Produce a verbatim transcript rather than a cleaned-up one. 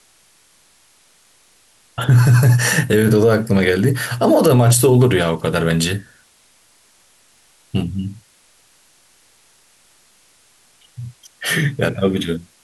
Evet, o da aklıma geldi. Ama o da maçta olur ya, o kadar bence. Hı hı. Ya tabii canım.